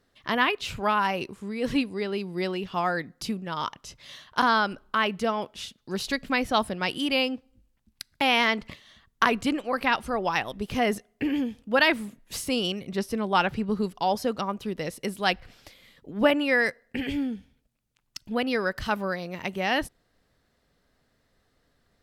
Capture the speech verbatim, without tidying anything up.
And I try really, really, really hard to not. Um, I don't sh- restrict myself in my eating. And I didn't work out for a while because what I've seen just in a lot of people who've also gone through this is like when you're when you're recovering, I guess,